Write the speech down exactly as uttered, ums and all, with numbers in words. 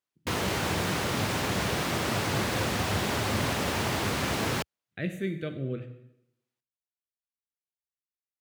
I think don't worry.